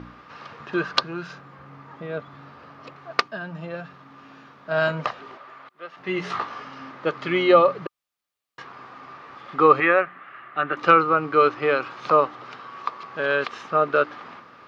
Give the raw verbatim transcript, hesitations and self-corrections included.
two screws here and here, and this piece, the three uh, go here and the third one goes here, so uh, it's not that